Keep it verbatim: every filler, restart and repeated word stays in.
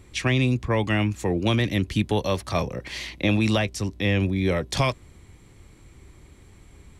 training program for women and people of color. And we like to, and we are taught